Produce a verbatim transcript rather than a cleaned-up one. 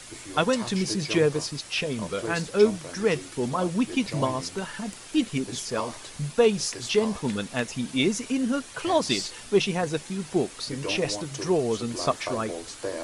I went to Missus Jervis's chamber, and oh dreadful, my wicked master had hid himself, base gentleman as he is, in her closet, where she has a few books and chest of drawers and such like.